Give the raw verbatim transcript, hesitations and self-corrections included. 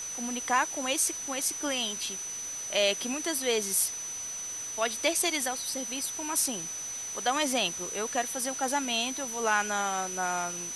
comunicar com esse, com esse cliente, é, que muitas vezes pode terceirizar o seu serviço. Como assim? Vou dar um exemplo. Eu quero fazer um casamento, eu vou lá na, na,